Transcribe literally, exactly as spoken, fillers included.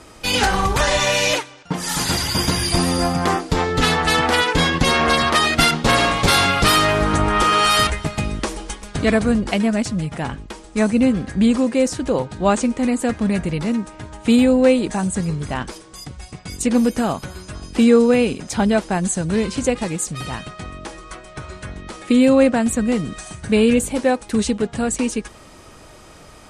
여러분 안녕하십니까? 여기는 미국의 수도 워싱턴에서 보내드리는 브이오에이 방송입니다. 지금부터 브이오에이 저녁 방송을 시작하겠습니다. 브이오에이 방송은 매일 새벽 두 시부터 세 시